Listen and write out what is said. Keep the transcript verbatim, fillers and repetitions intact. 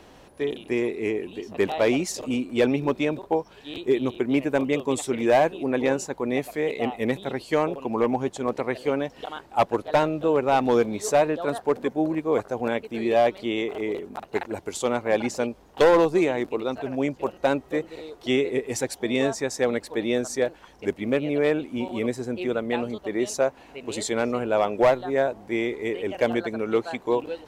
De, de, del país y, y al mismo tiempo eh, nos permite también consolidar una alianza con E F E en, en esta región, como lo hemos hecho en otras regiones, aportando, ¿verdad?, a modernizar el transporte público. Esta es una actividad que eh, las personas realizan todos los días y por lo tanto es muy importante que esa experiencia sea una experiencia de primer nivel y, y en ese sentido también nos interesa posicionarnos en la vanguardia del cambio tecnológico